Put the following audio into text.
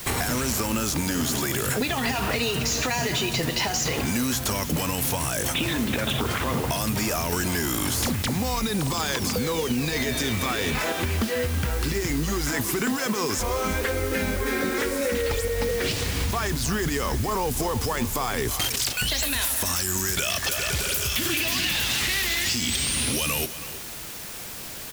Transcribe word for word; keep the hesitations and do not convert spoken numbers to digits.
Arizona's news leader. We don't have any strategy to the testing. News Talk one oh five. He's in desperate trouble. On the Hour News. Morning vibes, no negative vibe. Playing music for the rebels. Vibes Radio one oh four point five. Check them out. Fire it up. Here we go now. Heat one oh.